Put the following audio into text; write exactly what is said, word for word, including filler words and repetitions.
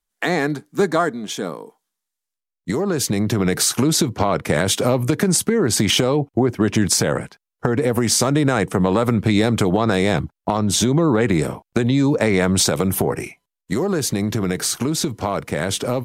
and The Garden Show. You're listening to an exclusive podcast of The Conspiracy Show with Richard Syrett. Heard every Sunday night from eleven p.m. to one a.m. on Zoomer Radio, the new A M seven forty. You're listening to an exclusive podcast of